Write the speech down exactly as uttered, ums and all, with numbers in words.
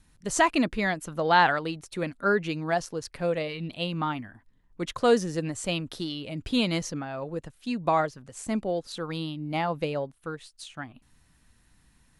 The second appearance of the latter leads to an urging restless coda in A minor, which closes in the same key and pianissimo with a few bars of the simple, serene, now veiled first strain.